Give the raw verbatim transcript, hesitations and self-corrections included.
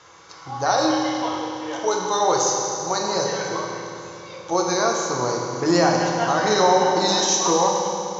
Дай подбрось монетку. Подбрасывай, блядь, орел или что?